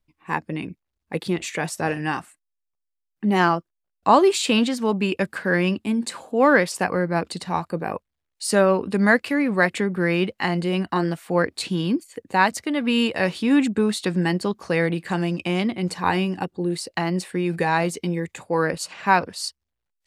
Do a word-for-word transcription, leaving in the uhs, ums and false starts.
happening. I can't stress that enough. Now, all these changes will be occurring in Taurus that we're about to talk about. So the Mercury retrograde ending on the fourteenth, that's going to be a huge boost of mental clarity coming in and tying up loose ends for you guys in your Taurus house.